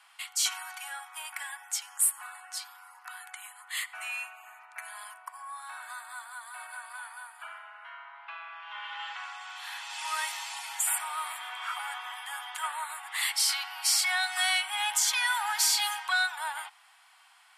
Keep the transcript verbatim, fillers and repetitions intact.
手中的感情山真捌着你甲我，愿意山分两段，是谁的手心放啊？